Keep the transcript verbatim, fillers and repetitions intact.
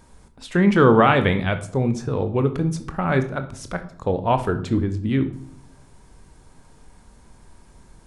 A stranger arriving at Stones Hill would have been surprised at the spectacle offered to his view.